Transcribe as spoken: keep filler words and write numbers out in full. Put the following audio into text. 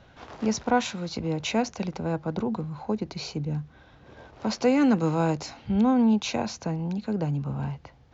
я спрашиваю тебя часто ли твоя подруга выходит из себя постоянно бывает но не часто никогда не бывает